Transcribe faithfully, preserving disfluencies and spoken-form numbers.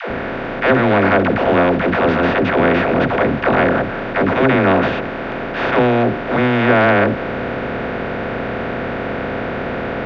Everyone had to pull out because the situation was quite dire, including us. So we, uh,